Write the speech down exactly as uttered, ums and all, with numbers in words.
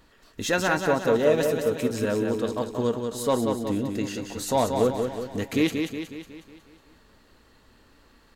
És ezáltal, te, hogy elvesztetted a kétezer eurót, az akkor szarul tűnt, és akkor szar volt, de később